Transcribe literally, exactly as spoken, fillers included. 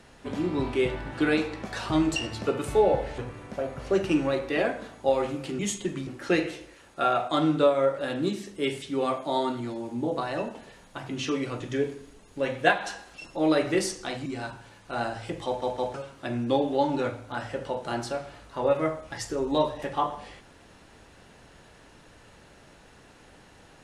You will get great content. But before, by clicking right there, or you can used to be click uh, underneath if you are on your mobile. I can show you how to do it like that or like this. I yeah, uh, hip hop hop hop. I'm no longer a hip hop dancer. However, I still love hip hop.